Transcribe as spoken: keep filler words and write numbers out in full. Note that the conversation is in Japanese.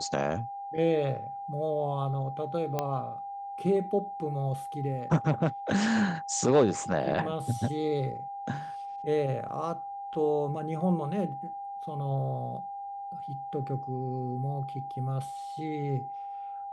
ですね。ええ、もうあの例えば K-ケーポップ も好きですごいです聞きね。ますし、ええ、あと、まあ、日本のね、そのヒット曲も聞きますし、